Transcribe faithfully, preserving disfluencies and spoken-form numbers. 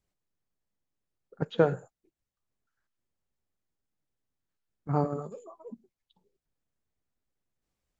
अच्छा। हाँ